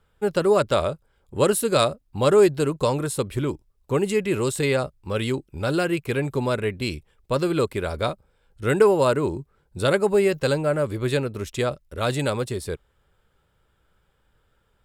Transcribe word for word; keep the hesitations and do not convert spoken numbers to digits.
తరువాత వరుసగా మరో ఇద్దరు కాంగ్రెస్ సభ్యులు కొణిజేటి రోశయ్య మరియు నల్లారి కిరణ్ కుమార్ రెడ్డి పదవిలోకి రాగా, రెండవ వారు జరగబోయే తెలంగాణ విభజన దృష్ట్యా రాజీనామా చేశారు.